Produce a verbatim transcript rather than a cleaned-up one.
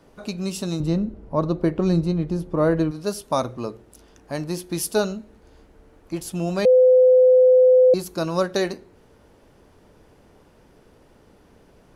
ignition engine or the petrol engine, it is provided with a spark plug, and this piston, its movement is converted